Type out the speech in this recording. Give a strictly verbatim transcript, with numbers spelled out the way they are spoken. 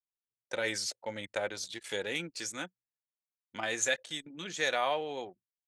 Traz comentários diferentes, né. Mas é que no geral